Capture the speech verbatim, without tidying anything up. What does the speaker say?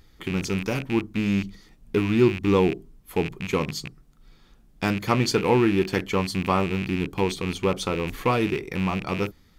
documents, and that would be a real blow for Johnson. And Cummings had already attacked Johnson violently in a post on his website on Friday, among other